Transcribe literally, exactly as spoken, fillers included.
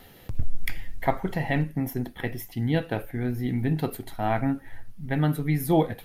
Kaputte Hemden sind prädestiniert dafür, sie im Winter zu tragen, wenn man sowieso etwas